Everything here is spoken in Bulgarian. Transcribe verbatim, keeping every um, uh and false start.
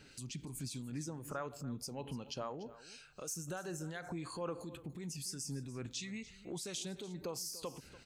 звучи професионализъм в работата ни от самото начало, създаде за някои хора, които по принцип са си недоверчиви, усещането ми то стоп.